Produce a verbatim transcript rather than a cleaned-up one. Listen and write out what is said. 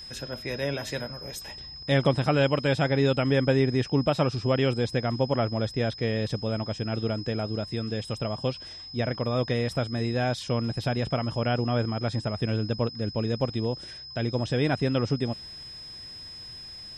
se refiere la Sierra Noroeste. El concejal de Deportes ha querido también pedir disculpas a los usuarios de este campo por las molestias que se puedan ocasionar durante la duración de estos trabajos y ha recordado que estas medidas son necesarias para mejorar una vez más las instalaciones del, depor- del polideportivo, tal y como se viene haciendo en los últimos